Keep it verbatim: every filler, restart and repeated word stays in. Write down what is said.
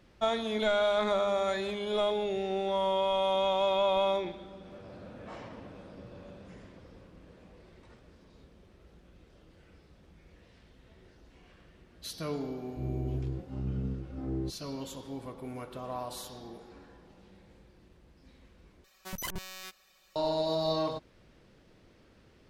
لا إله إلا الله استووا سووا صفوفكم وتراصوا. الله